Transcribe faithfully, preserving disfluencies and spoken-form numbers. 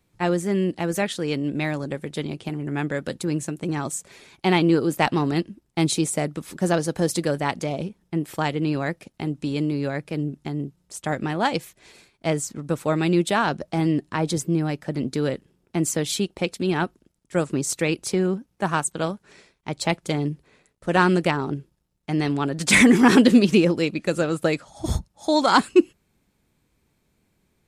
I was in, I was actually in Maryland or Virginia, I can't even remember, but doing something else. And I knew it was that moment. And she said, because I was supposed to go that day and fly to New York and be in New York and, and start my life as before my new job. And I just knew I couldn't do it. And so she picked me up, drove me straight to the hospital. I checked in, put on the gown, and then wanted to turn around immediately because I was like, oh, hold on.